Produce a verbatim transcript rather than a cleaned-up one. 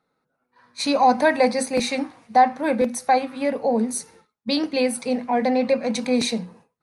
She authored legislation that prohibits five-year-olds being placed in alternative education.